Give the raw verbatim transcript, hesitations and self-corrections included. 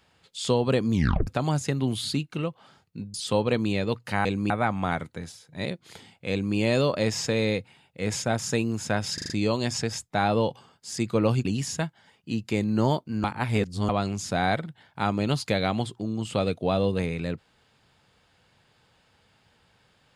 sobre miedo. Estamos haciendo un ciclo sobre miedo cada martes. ¿eh? El miedo, ese, esa sensación, ese estado psicológico y que no va a avanzar a menos que hagamos un uso adecuado de él.